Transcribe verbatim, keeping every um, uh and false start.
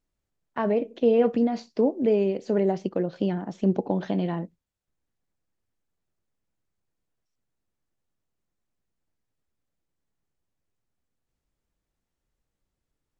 A ver, ¿qué opinas tú de, sobre la psicología, así un poco en general?